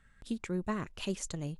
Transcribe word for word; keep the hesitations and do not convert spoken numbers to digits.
He drew back hastily.